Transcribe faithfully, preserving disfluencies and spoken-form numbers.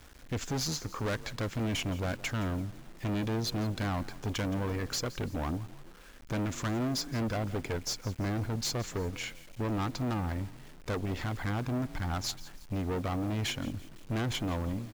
If this is the correct definition of that term, and it is no doubt the generally accepted one, then the friends and advocates of manhood suffrage will not deny that we have had in the past Negro domination, nationally